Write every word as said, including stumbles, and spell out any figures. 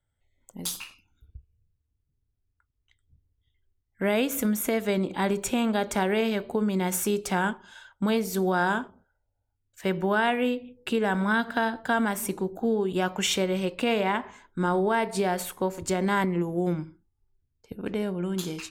Rais Museveni alitenga tarehe kumi na sita mwezi wa Februari kila mwaka kama sikukuu ya kusherehekea mauaji ya Askofu Janani Luwum. Tebude bulungi.